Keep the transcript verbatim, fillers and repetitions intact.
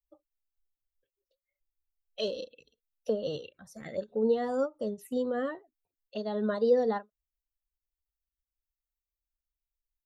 eh, que, o sea, del cuñado, que encima era el marido de la